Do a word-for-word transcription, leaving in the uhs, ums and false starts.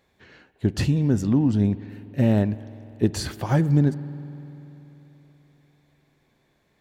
Your team is losing and it's five minutes